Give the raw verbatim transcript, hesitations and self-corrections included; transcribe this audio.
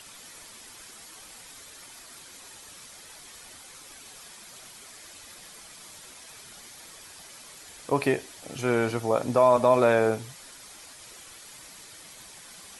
Ok, je, je vois. Dans, dans le...